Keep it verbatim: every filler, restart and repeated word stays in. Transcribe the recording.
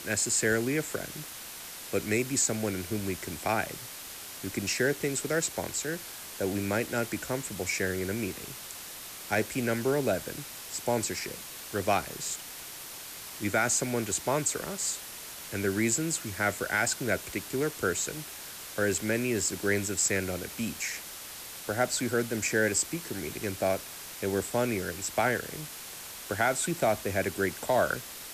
necessarily a friend, but maybe someone in whom we confide. We can share things with our sponsor that we might not be comfortable sharing in a meeting. I P number eleven, sponsorship, revised. We've asked someone to sponsor us, and the reasons we have for asking that particular person are as many as the grains of sand on a beach. Perhaps we heard them share at a speaker meeting and thought they were funny or inspiring. Perhaps we thought they had a great car